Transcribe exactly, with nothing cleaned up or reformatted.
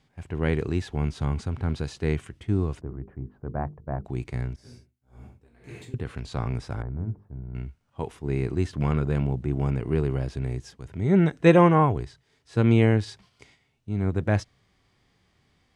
I have to write at least one song. Sometimes I stay for two of the retreats. They're back-to-back weekends. Then I get two different song assignments, and hopefully at least one of them will be one that really resonates with me. And they don't always. Some years, you know, the best